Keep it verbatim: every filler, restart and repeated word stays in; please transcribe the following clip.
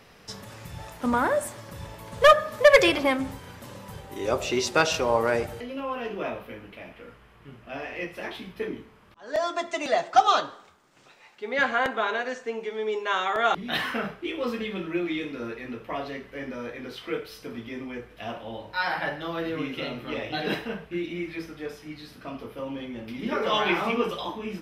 Amaz? Nope, never dated him. Yep, she's special, alright. You know what, I do have a favorite character. Uh, it's actually Timmy. A little bit to the left, come on! Give me a hand, Vanna. This thing giving me Nara. He, he wasn't even really in the in the project in the in the scripts to begin with at all. I had no idea where he came from. Yeah, he, just, he he just just he just to come to filming, and he, he was always he was always